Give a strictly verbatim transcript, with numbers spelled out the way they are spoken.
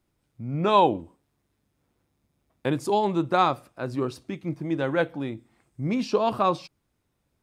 No. And it's all in the daf as you are speaking to me directly. Misha achal